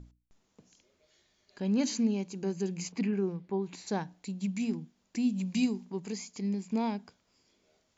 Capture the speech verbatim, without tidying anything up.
конечно я тебя зарегистрирую полчаса ты дебил ты дебил вопросительный знак